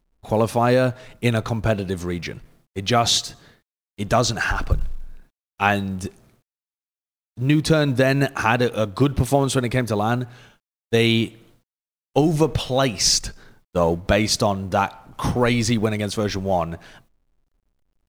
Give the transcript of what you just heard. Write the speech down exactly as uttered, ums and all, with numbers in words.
qualifier in a competitive region. It just, it doesn't happen. And Newturn then had a, a good performance when it came to LAN. They overplaced, though, based on that crazy win against version one.